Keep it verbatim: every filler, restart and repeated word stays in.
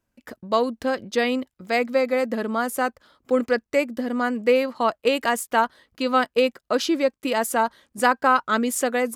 शीख, बौध्द, जैन वेगवेगळे धर्म आसात पूण प्रत्येक धर्मान देव हो एक आसता किंवा एक अशी व्यक्ती आसा जाका आमी सगळे